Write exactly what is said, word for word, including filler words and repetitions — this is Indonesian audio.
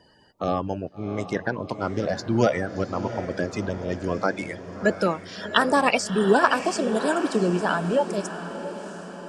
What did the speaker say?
eee, memu memikirkan untuk ngambil S dua ya, buat nambah kompetensi dan nilai jual tadi ya? Betul, antara S dua atau sebenarnya lu juga bisa ambil kayak